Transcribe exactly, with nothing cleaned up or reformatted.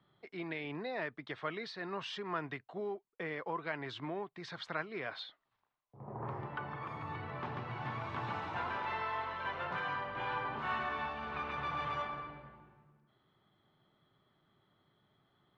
Είναι η νέα επικεφαλής ενός σημαντικού ε, οργανισμού της Αυστραλίας.